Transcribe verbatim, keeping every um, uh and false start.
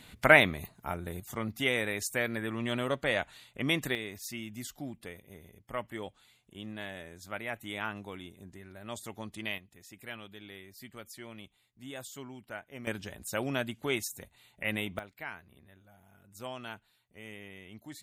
preme alle frontiere esterne dell'Unione Europea, e mentre si discute eh, proprio in eh, svariati angoli del nostro continente si creano delle situazioni di assoluta emergenza. Una di queste è nei Balcani, nella zona eh, in cui si